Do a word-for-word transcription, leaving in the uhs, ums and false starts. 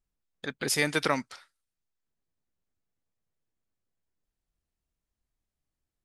El presidente Trump.